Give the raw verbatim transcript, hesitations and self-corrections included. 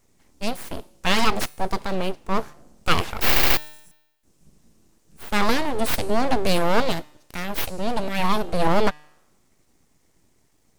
Enfim, tá? A disputa também por terras. Falando do segundo bioma, tá? O segundo maior bioma